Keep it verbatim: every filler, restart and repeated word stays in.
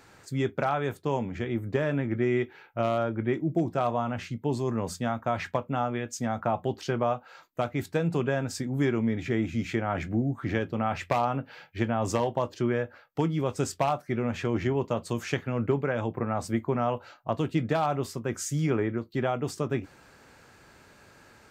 je právě v tom, že i v den, kdy, kdy upoutává naší pozornost nějaká špatná věc, nějaká potřeba, tak i v tento den si uvědomit, že Ježíš je náš Bůh, že je to náš Pán, že nás zaopatřuje, podívat se zpátky do našeho života, co všechno dobrého pro nás vykonal, a to ti dá dostatek síly, to ti dá dostatek